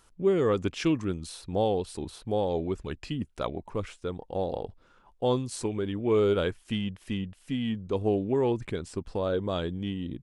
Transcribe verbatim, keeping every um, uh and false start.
Where are the children, small, so small, with my teeth I will crush them all. On so many wood I feed, feed, feed, the whole world can't supply my need.